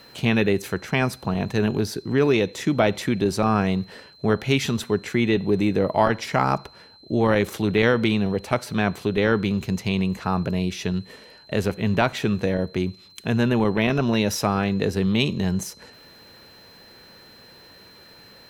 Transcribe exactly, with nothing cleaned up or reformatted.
candidates for transplant. And it was really a two by two design where patients were treated with either R CHOP or a fludarabine, a rituximab fludarabine containing combination as an induction therapy. And then they were randomly assigned as a maintenance.